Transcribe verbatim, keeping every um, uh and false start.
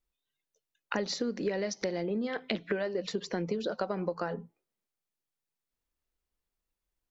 Al sud i a l'est de la línia, el plural dels substantius acaba en vocal.